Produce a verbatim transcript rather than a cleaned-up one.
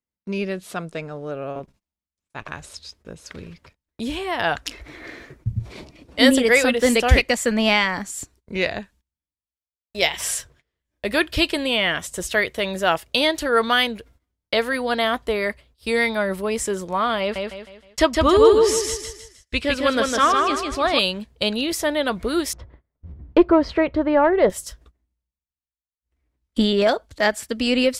needed something a little fast this week. Yeah. And it's a great way to start. Something to kick us in the ass. Yeah. Yes. A good kick in the ass to start things off. And to remind everyone out there hearing our voices live to, to boost. boost. Because, because when, when the song, the song is playing and you send in a boost, it goes straight to the artist. Yep, that's the beauty of